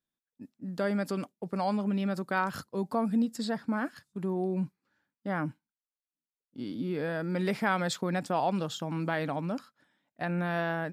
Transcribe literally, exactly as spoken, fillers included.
dat je met een, op een andere manier met elkaar ook kan genieten, zeg maar. Ik bedoel, ja, je, je, mijn lichaam is gewoon net wel anders dan bij een ander. En uh,